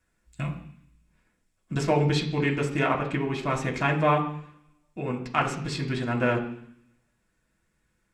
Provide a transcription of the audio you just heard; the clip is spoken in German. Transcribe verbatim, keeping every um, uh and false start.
Ja. Und das war auch ein bisschen ein Problem, dass der Arbeitgeber, wo ich war, sehr klein war und alles ein bisschen durcheinander